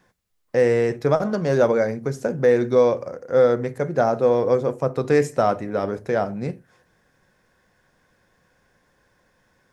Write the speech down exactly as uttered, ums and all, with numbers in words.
E trovandomi a lavorare in questo albergo, eh, mi è capitato, ho ho fatto tre stati là per tre anni.